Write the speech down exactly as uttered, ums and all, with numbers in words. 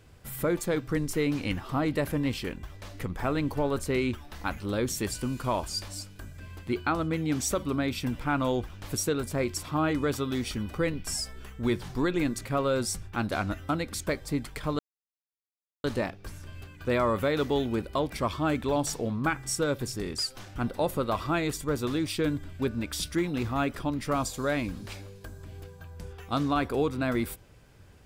Photo printing in high definition, compelling quality at low system costs. The aluminium sublimation panel facilitates high resolution prints with brilliant colours and an unexpected colour depth. They are available with ultra high gloss or matte surfaces and offer the highest resolution with an extremely high contrast range. Unlike ordinary